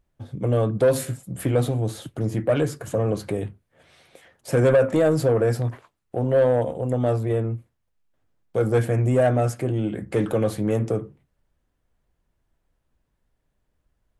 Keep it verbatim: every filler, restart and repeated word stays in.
Bueno, dos filósofos principales que fueron los que se debatían sobre eso. Uno, uno más bien, pues defendía más que el, que el conocimiento.